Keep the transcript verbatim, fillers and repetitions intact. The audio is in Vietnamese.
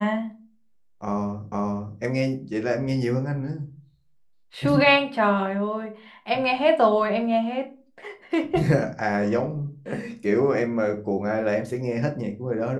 Ờ, ờ, em nghe vậy là em nghe nhiều hơn anh nữa. Sugan, trời ơi, em nghe hết rồi, em nghe hết. À giống kiểu em mà cuồng ai là em sẽ nghe hết nhạc của người đó.